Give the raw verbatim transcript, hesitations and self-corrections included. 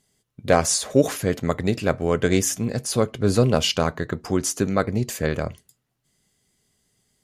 Das Hochfeld-Magnetlabor Dresden erzeugt besonders starke gepulste Magnetfelder.